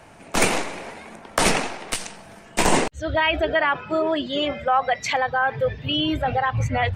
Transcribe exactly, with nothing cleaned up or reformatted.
so guys, अगर आपको ये व्लॉग अच्छा लगा तो प्लीज़, अगर आप इस